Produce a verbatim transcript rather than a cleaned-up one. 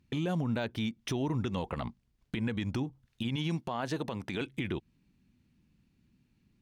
എല്ലാം ഉണ്ടാക്കി ചോറുണ്ട് നോക്കണം. പിന്നെ ബിന്ദു ഇനിയും പാചകപംക്തികൾ ഇടൂ.